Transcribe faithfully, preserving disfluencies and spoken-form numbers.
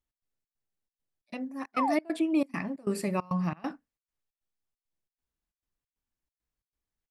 Em th em thấy có chuyến đi thẳng từ Sài Gòn hả?